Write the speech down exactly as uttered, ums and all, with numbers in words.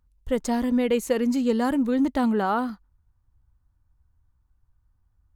பிரச்சார மேடை சரிஞ்சு எல்லாரும் விழுந்துட்டாங்களா?